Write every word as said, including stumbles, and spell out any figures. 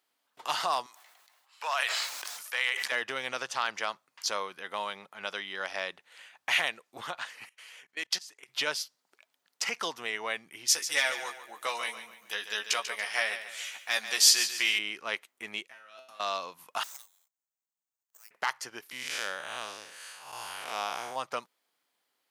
Um, but they they're doing another time jump, so they're going another year ahead, and it just it just tickled me when he says, "Yeah, we're we're going. They're they're jumping ahead, and this would be like in the era of uh, Back to the Future. Uh, I want them."